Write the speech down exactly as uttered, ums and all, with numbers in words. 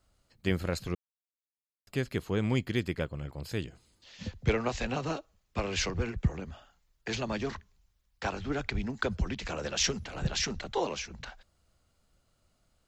de Infraestructura que fue muy crítica con el Concello. Pero no hace nada para resolver el problema. Es la mayor caradura que vi nunca en política, la de la Xunta, la de la Xunta, toda la Xunta.